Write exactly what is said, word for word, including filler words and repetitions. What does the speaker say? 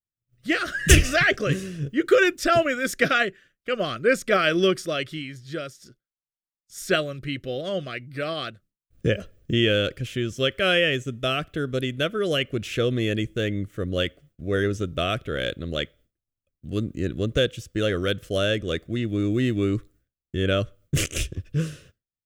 Yeah, exactly. You couldn't tell me this guy, come on, this guy looks like he's just selling people. Oh my God. Yeah. He, uh, cause she was like, oh yeah, he's a doctor, but he never like would show me anything from like where he was a doctor at. And I'm like, wouldn't it, wouldn't that just be like a red flag? Like wee woo, wee woo, you know?